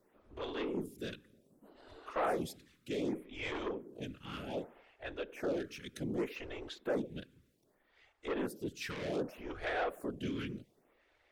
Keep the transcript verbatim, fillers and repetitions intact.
believe that Christ gave you and I and the church a commissioning statement. It is the charge you have for doing